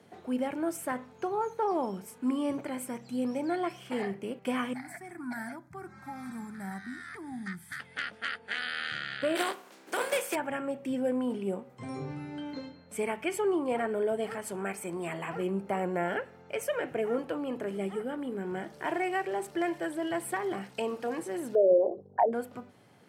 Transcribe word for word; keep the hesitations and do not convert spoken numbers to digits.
cuidarnos a todos mientras atienden a la gente que ha enfermado por coronavirus. Pero, ¿dónde se habrá metido Emilio? ¿Será que su niñera no lo deja asomarse ni a la ventana? Eso me pregunto mientras le ayudo a mi mamá a regar las plantas de la sala. Entonces veo a los papás